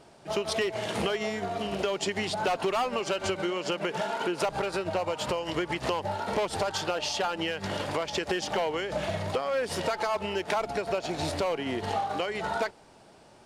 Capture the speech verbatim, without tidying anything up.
No i oczywiście naturalną rzeczą było, żeby zaprezentować tą wybitną postać na ścianie właśnie tej szkoły. To jest taka kartka z naszej historii. No i tak